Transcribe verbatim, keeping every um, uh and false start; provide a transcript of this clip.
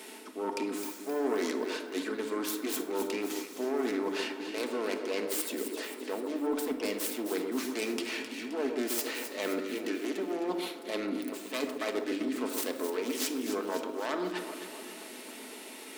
working for you. The universe is working for you, never against you. It only works against you when you think you are this um, individual um, fed by the belief of separation. You are not one.